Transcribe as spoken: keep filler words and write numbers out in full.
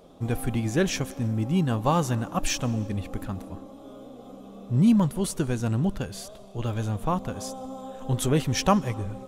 Und der für die Gesellschaft in Medina war seine Abstammung, die nicht bekannt war. Niemand wusste, wer seine Mutter ist oder wer sein Vater ist und zu welchem Stamm er gehört.